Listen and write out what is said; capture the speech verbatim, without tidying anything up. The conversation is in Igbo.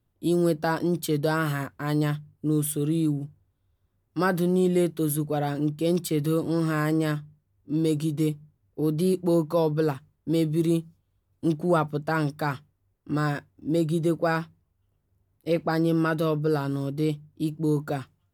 inweta nchedo aha anya n'usoro iwu. Mmadụ niile tozukwara nke nchedo nha anya mmegide ụdị ịkpa oke ọbụla mebiri nkwuwapụta nke a ma megidekwa ịkpanye mmadụ ọbụla n'ụdị ịkpa oke a.